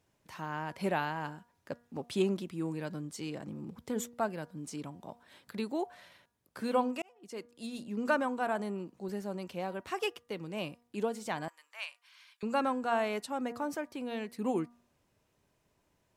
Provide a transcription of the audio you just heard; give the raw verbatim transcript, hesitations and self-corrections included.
다 대라. 그러니까 뭐 비행기 비용이라든지 아니면 뭐 호텔 숙박이라든지 이런 거. 그리고 그런 게 이제 이 윤가명가라는 곳에서는 계약을 파기했기 때문에 이루어지지 않았는데 윤가명가에 처음에 컨설팅을 들어올